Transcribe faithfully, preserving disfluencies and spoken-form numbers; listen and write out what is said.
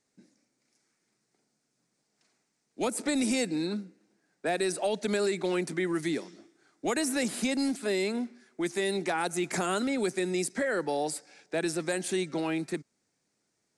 What's been hidden that is ultimately going to be revealed? What is the hidden thing within God's economy, within these parables, that is eventually going to